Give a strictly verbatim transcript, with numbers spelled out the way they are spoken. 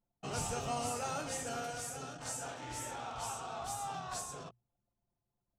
استقال من